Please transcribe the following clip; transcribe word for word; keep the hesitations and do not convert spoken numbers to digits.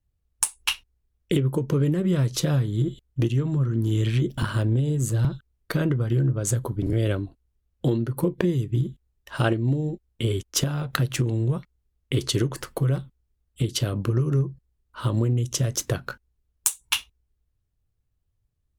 Ebikopo bina bya chai biri omu runyiriri aha meeza kandi bariyo nibaza kubinyweramu. Omu bikopo ebi harimu ekya kacungwa, ekirikutukura, ekya bururu hamwe n'ekya kitaka.